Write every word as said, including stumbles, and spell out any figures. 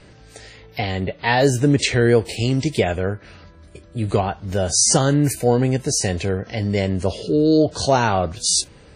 And as the material came together, you got the sun forming at the center, and then the whole cloud